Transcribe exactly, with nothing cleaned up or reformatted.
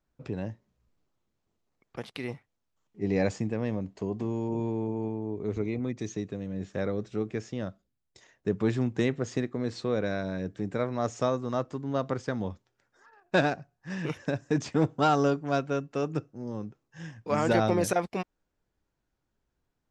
né? Pode crer. Ele era assim também, mano. Todo. Eu joguei muito esse aí também, mas era outro jogo que assim, ó. Depois de um tempo, assim, ele começou. Era. Tu entrava numa sala do nada, todo mundo aparecia morto. Tinha um maluco matando todo mundo. O round já Bizarro, né? começava com